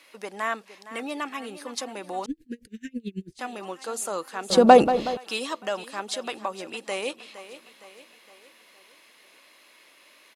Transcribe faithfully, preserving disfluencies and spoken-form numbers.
Việt Nam, nếu như năm hai nghìn không trăm mười bốn mới có hai nghìn một trăm mười một cơ sở khám chữa bệnh ký hợp đồng khám chữa bệnh bảo hiểm y tế,